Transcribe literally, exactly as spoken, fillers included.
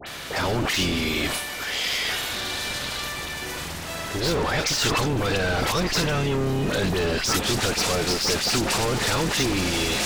County. So, herzlich willkommen bei der Freizeitarium des Gesundheitsweises der Zufall County.